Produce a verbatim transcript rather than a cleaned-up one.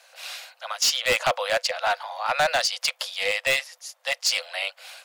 那么饲马较无遐食力吼，啊，咱若是即期诶咧咧种呢，